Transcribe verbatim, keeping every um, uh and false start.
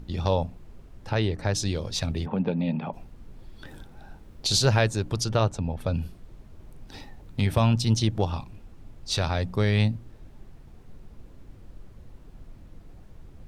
以后，他也开始有想离婚的念头。只是孩子不知道怎么分，女方经济不好，小孩归